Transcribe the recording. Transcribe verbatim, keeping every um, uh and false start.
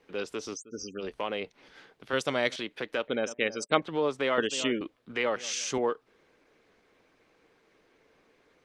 this. This is this is really funny. The first time I actually picked up an S K S, as comfortable as they are to shoot, they are short